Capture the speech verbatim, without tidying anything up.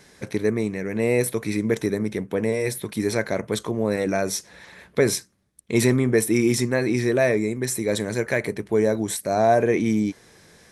invertir de mi dinero en esto, quise invertir de mi tiempo en esto, quise sacar pues como de las, pues hice mi investi- hice, una- hice la debida investigación acerca de qué te podría gustar